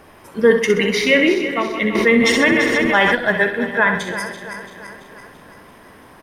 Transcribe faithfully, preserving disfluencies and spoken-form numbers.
the judiciary from infringement by the other two branches.